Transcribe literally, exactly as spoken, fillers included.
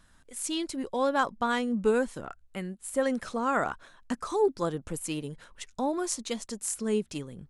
It seemed to be all about buying Bertha and selling Clara, a cold-blooded proceeding which almost suggested slave dealing.